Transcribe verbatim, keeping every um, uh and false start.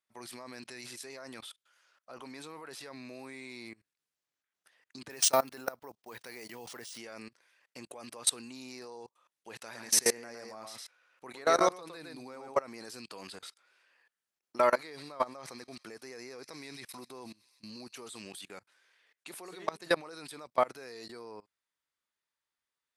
aproximadamente dieciséis años. Al comienzo me parecía muy interesante la propuesta que ellos ofrecían en cuanto a sonido, puestas en escena y demás, porque era bastante nuevo para mí en ese entonces. La verdad que es una banda bastante completa y a día de hoy también disfruto mucho de su música. ¿Qué fue lo que más te llamó la atención aparte de ello?